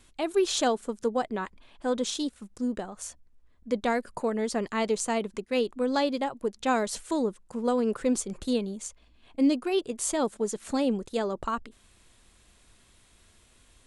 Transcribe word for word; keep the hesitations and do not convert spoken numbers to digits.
Every shelf of the whatnot held a sheaf of bluebells. The dark corners on either side of the grate were lighted up with jars full of glowing crimson peonies, and the grate itself was aflame with yellow poppy.